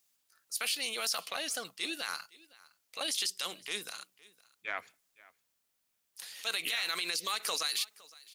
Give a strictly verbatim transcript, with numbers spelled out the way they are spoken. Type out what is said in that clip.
Especially in U S L, players don't do that. Players just don't do that. Yeah. But again, yeah. I mean, as Michael's actually